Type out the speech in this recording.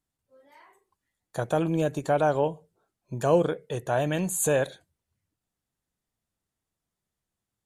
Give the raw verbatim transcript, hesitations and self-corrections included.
Kataluniatik harago, gaur eta hemen zer?